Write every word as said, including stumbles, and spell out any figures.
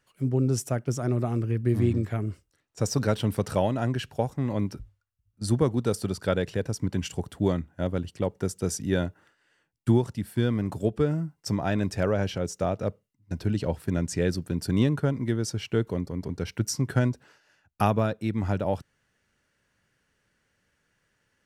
im Bundestag das ein oder andere bewegen kann. Jetzt hast du gerade schon Vertrauen angesprochen und super gut, dass du das gerade erklärt hast mit den Strukturen, ja, weil ich glaube, dass, dass ihr durch die Firmengruppe zum einen TerraHash als Startup natürlich auch finanziell subventionieren könnt, ein gewisses Stück und, und unterstützen könnt, aber eben halt auch